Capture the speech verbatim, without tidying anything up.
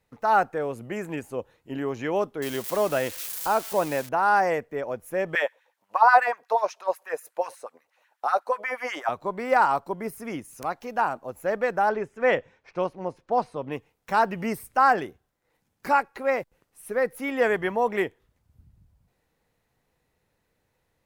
rezultate u biznisu ili u životu ili u prodaji ako ne dajete od sebe barem to što ste sposobni. Ako bi vi, ako bi ja, ako bi svi svaki dan od sebe dali sve što smo sposobni, kad bi stali, kakve sve ciljeve bi mogli